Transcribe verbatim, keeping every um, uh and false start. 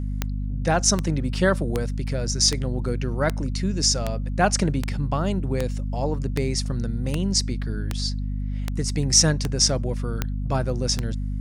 That's something to be careful with because the signal will go directly to the sub. That's going to be combined with all of the bass from the main speakers that's being sent to the subwoofer by the listeners.